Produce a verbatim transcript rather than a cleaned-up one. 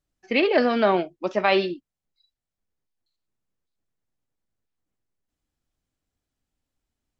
trilhas ou não? Você vai.